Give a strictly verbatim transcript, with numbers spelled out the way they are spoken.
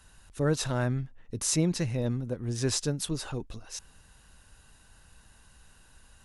For a time, it seemed to him that resistance was hopeless.